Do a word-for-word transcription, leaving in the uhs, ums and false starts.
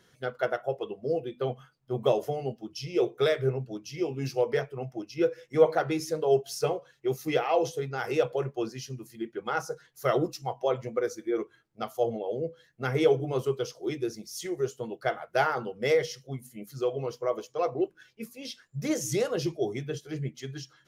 na época da Copa do Mundo, então o Galvão não podia, o Kleber não podia, o Luiz Roberto não podia, eu acabei sendo a opção, eu fui à Áustria e narrei a pole position do Felipe Massa, foi a última pole de um brasileiro na Fórmula um, narrei algumas outras corridas em Silverstone, no Canadá, no México, enfim, fiz algumas provas pela Globo e fiz dezenas de corridas transmitidas